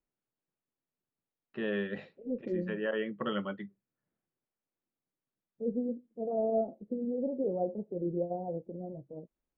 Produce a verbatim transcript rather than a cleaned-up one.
que, Eso que sí sí, sería bien problemático. pues sí, pero sí, yo creo que igual preferiría vestirme mejor.